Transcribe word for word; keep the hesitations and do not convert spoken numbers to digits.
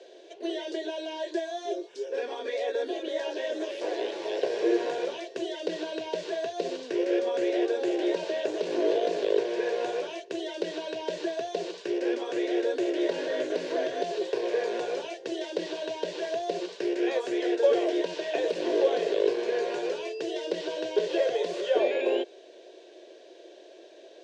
Me and me not like them. Them are me enemy, me and them no friend. Like me and me not like them. Them are me enemy, me and them no friend. Like me and me not like them. Them are me enemy, me and them no friend. Like me and me not like them. Them are me enemy, me and them no friend. Like me and me not like them.